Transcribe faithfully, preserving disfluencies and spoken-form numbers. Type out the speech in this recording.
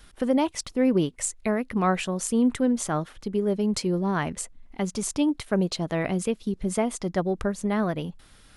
For the next three weeks, Eric Marshall seemed to himself to be living two lives, as distinct from each other as if he possessed a double personality.